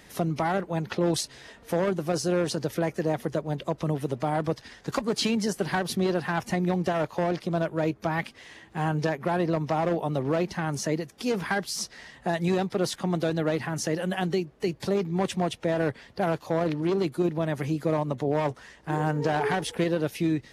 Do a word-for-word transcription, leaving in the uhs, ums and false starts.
Van Barrett went close for the visitors, a deflected effort that went up and over the bar. But the couple of changes that Harps made at half-time, young Dara Coyle came in at right back and uh, Grady Lombardo on the right-hand side. It gave Harps uh, new impetus coming down the right-hand side, and, and they, they played much, much better. Dara Coyle really good whenever he got on the ball, and uh, Harps created a few